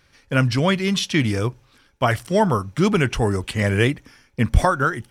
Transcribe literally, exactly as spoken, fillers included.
And I'm joined in studio by former gubernatorial candidate and partner at